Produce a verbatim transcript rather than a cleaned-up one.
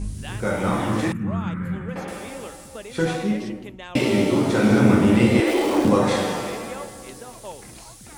करना उचित। षष्ठी, हिंदू चंद्र महीने के पक्ष